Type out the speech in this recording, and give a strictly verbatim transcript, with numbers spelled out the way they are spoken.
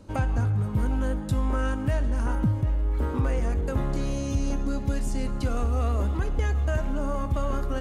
ba tax na mënatuma nelaw ma yàkkamti ba bët set jot ma jàkkaarloo ba wax la